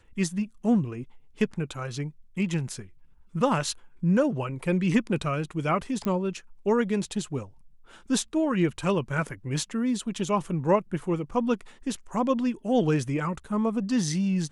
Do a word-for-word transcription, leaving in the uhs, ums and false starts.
is the only hypnotizing agency. Thus, no one can be hypnotized without his knowledge or against his will. The story of telepathic mysteries which is often brought before the public is probably always the outcome of a diseased